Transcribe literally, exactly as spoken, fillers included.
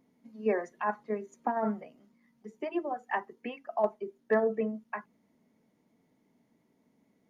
years after its founding, the city was at the peak of its building activity.